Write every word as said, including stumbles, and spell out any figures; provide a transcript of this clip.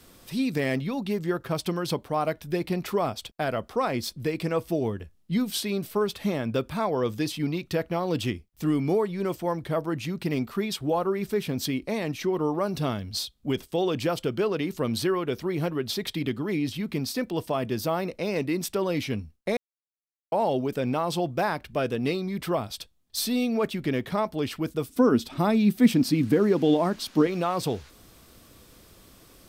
With He-Van, you'll give your customers a product they can trust at a price they can afford. You've seen firsthand the power of this unique technology. Through more uniform coverage, you can increase water efficiency and shorter run times. With full adjustability from zero to three hundred sixty degrees, you can simplify design and installation. And all with a nozzle backed by the name you trust. Seeing what you can accomplish with the first high-efficiency variable arc spray nozzle.